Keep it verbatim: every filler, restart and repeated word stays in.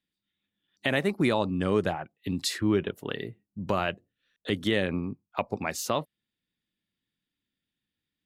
And I think we all know that intuitively. But again, I'll put myself